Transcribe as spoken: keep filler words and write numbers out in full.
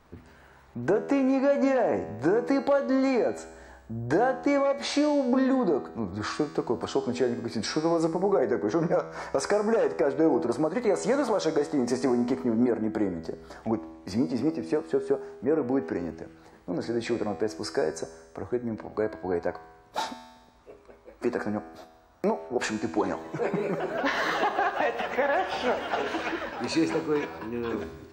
Да ты негодяй, да ты подлец, да ты вообще ублюдок. Ну, да что это такое? Пошел к начальнику гостиницы. Что это у вас за попугай такой? Что меня оскорбляет каждое утро? Смотрите, я съеду с вашей гостиницы, если вы никаких мер не примете. Он говорит, извините, извините, все, все, все, меры будут приняты. Ну, на следующее утро он опять спускается, проходит мимо попугая, попугай так. И так на него. Ну, в общем, ты понял. Это хорошо. Еще есть такой